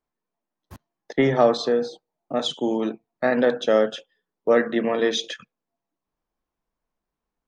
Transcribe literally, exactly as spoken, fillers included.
Three houses, a school, and a church were demolished.